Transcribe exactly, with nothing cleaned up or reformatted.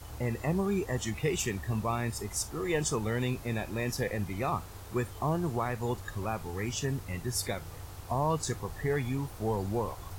And Emory Education combines experiential learning in Atlanta and beyond with unrivaled collaboration and discovery, all to prepare you for a world